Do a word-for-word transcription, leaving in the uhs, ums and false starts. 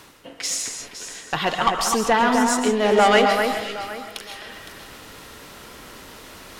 They had ups and downs in their life.